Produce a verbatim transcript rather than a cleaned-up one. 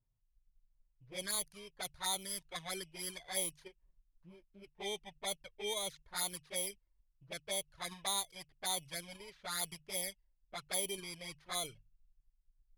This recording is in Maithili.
जेना कि कथा में कहल गेल अछि कि इकोप पट ओ स्थान छै जतय खम्बा एकटा जंगली साढ़ के पकड़ि लेने छल।